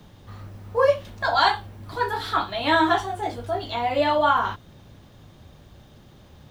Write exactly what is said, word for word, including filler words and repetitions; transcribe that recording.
อุ้ยแต่ว่าคนจะขำไหมอ่ะถ้าฉันใส่ชุดเจ้าหญิงแอเรียลอ่ะ